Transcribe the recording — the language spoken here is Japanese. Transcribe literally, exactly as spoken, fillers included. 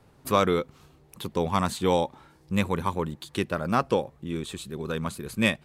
つわるちょっとお話を根掘り葉掘り聞けたらなという趣旨でございましてですね、